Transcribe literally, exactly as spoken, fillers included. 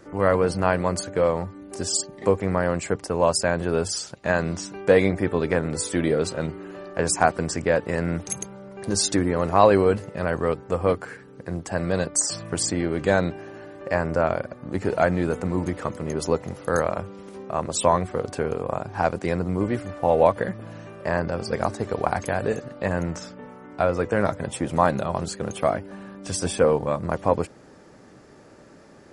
where I was nine months ago, just booking my own trip to Los Angeles and begging people to get into studios. And I just happened to get in the studio in Hollywood, and I wrote the hook in ten minutes for See You Again. And uh, because I knew that the movie company was looking for uh, um, a song for to uh, have at the end of the movie from Paul Walker. And I was like, I'll take a whack at it. And I was like, they're not going to choose mine, though. I'm just going to try, just to show uh, my publisher.